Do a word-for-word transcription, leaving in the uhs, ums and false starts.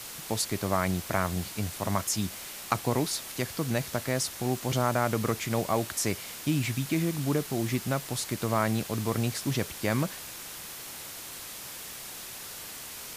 poskytování právních informací. Akorus v těchto dnech také spolu pořádá dobročinnou aukci. Jejíž výtěžek bude použit na poskytování odborných služeb těm,